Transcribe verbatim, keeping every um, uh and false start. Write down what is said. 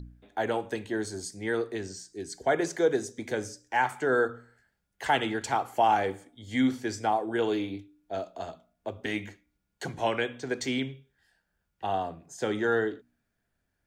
I don't think yours is near is is quite as good, is because after kind of your top five, youth is not really a a, a big component to the team. Um, so you're